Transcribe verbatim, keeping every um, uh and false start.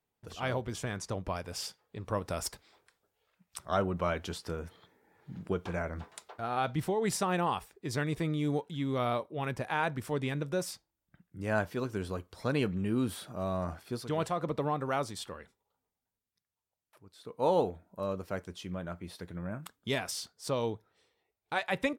I hope his fans don't buy this in protest. I would buy it just to whip it at him. Uh, before we sign off, is there anything you you uh, wanted to add before the end of this? Yeah, I feel like there's like plenty of news. Uh, feels like Do you want to talk about the Ronda Rousey story? What sto- oh, uh, the fact that she might not be sticking around? Yes. So I, I think